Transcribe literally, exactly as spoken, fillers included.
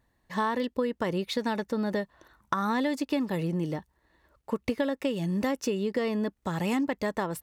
ബീഹാറിൽ പോയി പരീക്ഷ നടത്തുന്നത് ആലോചിക്കാൻ കഴിയുന്നില്ല. കുട്ടികളൊക്കെ എന്താ ചെയ്യുക എന്ന് പറയാൻ പറ്റാത്ത അവസ്ഥ.